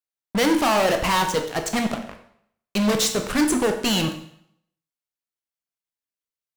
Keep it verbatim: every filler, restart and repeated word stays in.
Then followed a passage, a tempo, in which the principal theme